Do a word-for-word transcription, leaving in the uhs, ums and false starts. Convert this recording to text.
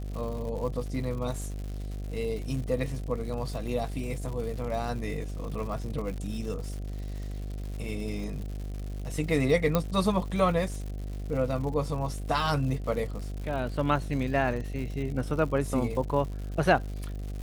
o otros tienen más eh, intereses por, digamos, salir a fiestas o eventos grandes, otros más introvertidos. Eh, así que diría que no, no somos clones, pero tampoco somos tan disparejos. Claro, son más similares, sí, sí. Nosotros por eso sí. un poco... O sea,